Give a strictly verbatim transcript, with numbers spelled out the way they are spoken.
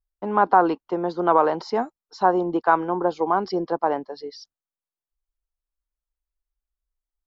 En metàl·lic té més d'una valència, s'ha d'indicar amb nombres romans i entre parèntesis.